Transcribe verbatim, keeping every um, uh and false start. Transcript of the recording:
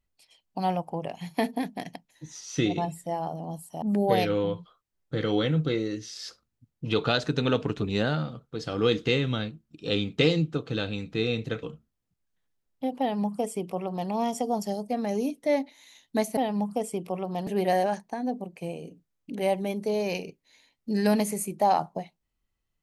Una locura. Sí, Demasiado, demasiado. Bueno, pero, pero bueno, pues yo cada vez que tengo la oportunidad, pues hablo del tema e intento que la gente entre. esperemos que sí, por lo menos ese consejo que me diste, me esperemos que sí, por lo menos servirá de bastante porque realmente lo necesitaba, pues.